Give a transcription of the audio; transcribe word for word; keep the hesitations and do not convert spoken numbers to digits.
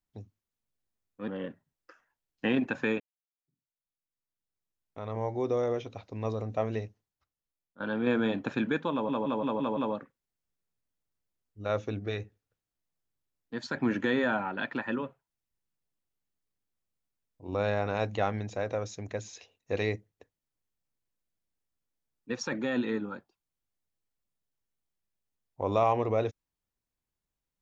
تمام. ايه انت فين؟ انا موجود اهو يا باشا، تحت النظر. انت عامل ايه؟ انا مية مية. انت في البيت ولا ولا ولا ولا ولا ولا بره؟ لا، في البيت. نفسك مش جاية على أكلة حلوة؟ والله انا قاعد جعان من ساعتها بس مكسل. يا ريت. نفسك جاية لإيه دلوقتي؟ والله يا عمرو بقالي